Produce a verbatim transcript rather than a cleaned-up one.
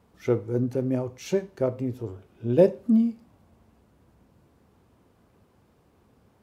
że będę miał trzy garnitury. Letni,